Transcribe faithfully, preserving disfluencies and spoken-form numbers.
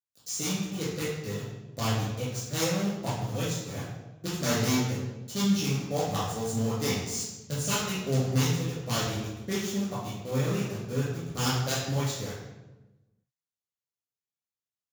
safely affected by the exhale of the moisture, which may leave the tinging corpuscles more dense, and something augmented by the accretion of the oily and earthy plant-fat moisture.